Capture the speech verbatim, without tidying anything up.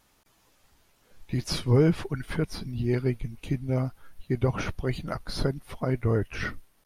Die zwölf- und vierzehnjährigen Kinder jedoch sprechen akzentfrei Deutsch.